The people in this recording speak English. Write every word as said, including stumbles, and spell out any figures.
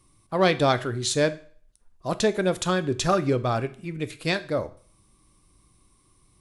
"All right, doctor," he said. "I'll take enough time to tell you about it, even if you can't go."